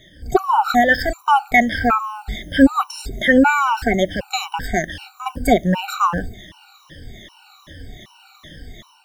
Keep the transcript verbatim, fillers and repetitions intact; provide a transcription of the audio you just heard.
ก็ค่ะและขั้นตอนการทำทั้งหมดทั้งหน้าค่ะในแพ็กเกจอะค่ะมันเจ็บไหมคะ